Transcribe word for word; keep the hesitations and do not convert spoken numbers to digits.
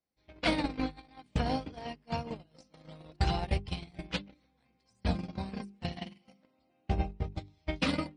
And when I felt like I was caught again under someone's bed, you